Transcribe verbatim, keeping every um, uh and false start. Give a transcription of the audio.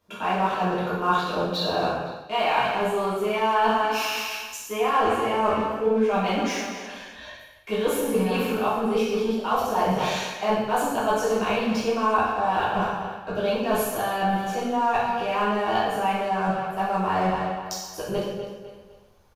drei Nacht damit gemacht und, äh, ja, ja, also sehr sehr, sehr komischer Mensch. Gerissen, geliebt und offensichtlich nicht aufzuhalten. Ähm, was uns aber zu dem eigentlichen Thema äh, bringt, dass ähm, Tinder gerne seine, sagen wir mal, mit